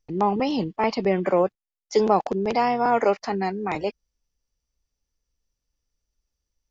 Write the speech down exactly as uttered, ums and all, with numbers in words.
ฉันมองไม่เห็นป้ายทะเบียนรถจึงบอกคุณไม่ได้ว่ารถคันนั้นหมายเลข